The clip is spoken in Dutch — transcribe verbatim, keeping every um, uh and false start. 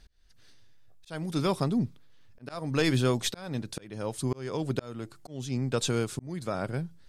Zij moeten het wel gaan doen. En daarom bleven ze ook staan in de tweede helft. Hoewel je overduidelijk kon zien dat ze vermoeid waren.